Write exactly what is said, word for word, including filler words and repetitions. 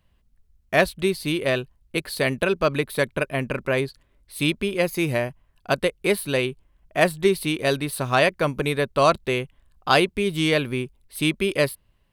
S D C L ਇੱਕ central public sector enterprise ਸੀ P S E ਹੈ ਅਤੇ ਇਸ ਲਈ ਐੱਸ ਡੀ ਸੀ ਐੱਲ ਦੀ ਸਹਾਇਕ ਕੰਪਨੀ ਦੇ ਤੌਰ ਤੇ ਆਈ ਪੀ ਜੀ ਐੱਲ ਵੀ ਸੀ ਪੀ ਐੱਸ